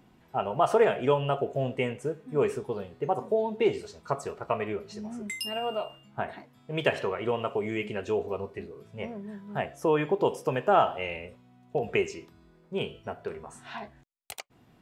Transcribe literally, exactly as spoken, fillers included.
あのまあ、それがいろんなこうコンテンツ用意することによって、まずホームページとしての価値を高めるようにしてます。うん、なるほど。はい。はい、見た人がいろんなこう有益な情報が載っているとですね、はい、そういうことを努めた、えー、ホームページになっております。はい。